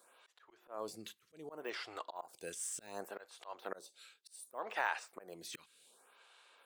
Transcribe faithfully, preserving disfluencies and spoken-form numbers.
two thousand twenty-one edition of the SANS Internet Storm Center's Stormcast. My name is Jochen.